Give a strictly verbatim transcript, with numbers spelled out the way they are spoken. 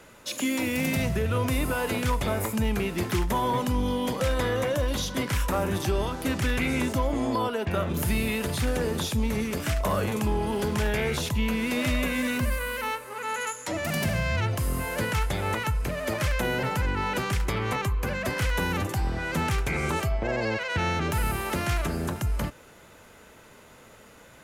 عشقی دلو میبری و پس نمیدی تو بانو عشقی، هر جا که بری دنبالتم زیر چشمی، آی مومشکی.